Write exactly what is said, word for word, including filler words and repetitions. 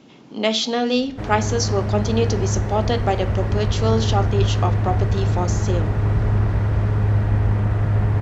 Nationally, prices will continue to be supported by the perpetual shortage of property for sale.